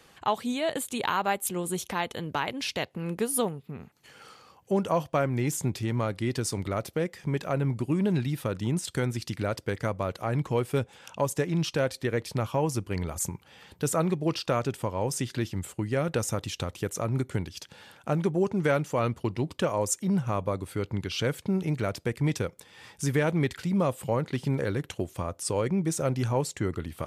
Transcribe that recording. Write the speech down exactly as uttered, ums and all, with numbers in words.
Auch hier ist die Arbeitslosigkeit in beiden Städten gesunken. Und auch beim nächsten Thema geht es um Gladbeck. Mit einem grünen Lieferdienst können sich die Gladbecker bald Einkäufe aus der Innenstadt direkt nach Hause bringen lassen. Das Angebot startet voraussichtlich im Frühjahr, das hat die Stadt jetzt angekündigt. Angeboten werden vor allem Produkte aus inhabergeführten Geschäften in Gladbeck Mitte. Sie werden mit klimafreundlichen Elektrofahrzeugen bis an die Haustür geliefert.